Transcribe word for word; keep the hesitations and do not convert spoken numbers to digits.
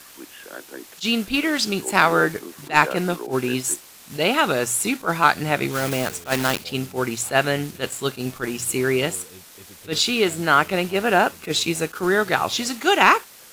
Jean Peters meets Howard back in the forties. They have a super hot and heavy romance by nineteen forty-seven that's looking pretty serious. But she is not going to give it up because she's a career gal. She's a good actor.